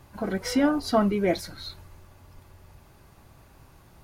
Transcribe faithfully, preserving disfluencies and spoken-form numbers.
Corrección son diversos.